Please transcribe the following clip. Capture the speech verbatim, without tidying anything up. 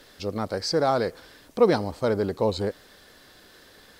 Giornata è serale, proviamo a fare delle cose